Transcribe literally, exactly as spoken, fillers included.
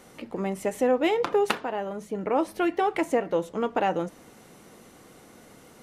que comencé a hacer oventos para Don Sin Rostro y tengo que hacer dos, uno para Don